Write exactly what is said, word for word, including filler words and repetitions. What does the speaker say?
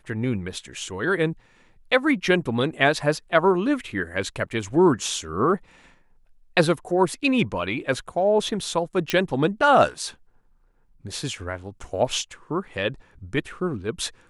afternoon, Mister Sawyer, and every gentleman as has ever lived here has kept his word, sir, as of course anybody as calls himself a gentleman does." Missus Rattle tossed her head, bit her lips,